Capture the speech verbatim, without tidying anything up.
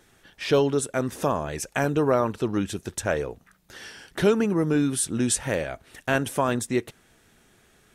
shoulders and thighs, and around the root of the tail. Combing removes loose hair and finds the